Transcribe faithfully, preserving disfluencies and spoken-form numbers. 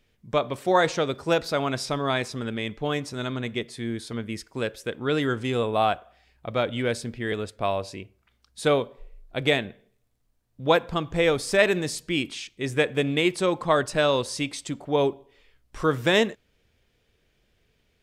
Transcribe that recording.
But before I show the clips, I want to summarize some of the main points, and then I'm going to get to some of these clips that really reveal a lot about U S imperialist policy. So again, what Pompeo said in this speech is that the NATO cartel seeks to, quote, prevent